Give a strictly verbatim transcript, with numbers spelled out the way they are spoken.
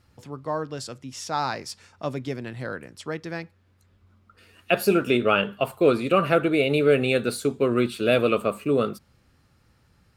regardless of the size of a given inheritance, right, Devang? Absolutely, Ryan. Of course, you don't have to be anywhere near the super rich level of affluence